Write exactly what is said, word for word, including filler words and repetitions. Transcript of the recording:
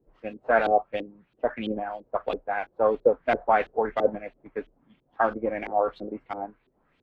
and set up and check an email and stuff like that. So, so that's why it's forty-five minutes, because it's hard to get an hour of somebody's time.